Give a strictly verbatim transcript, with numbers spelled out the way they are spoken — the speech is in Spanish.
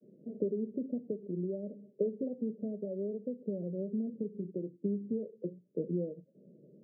Característica peculiar es la pizarra verde que adorna su superficie exterior.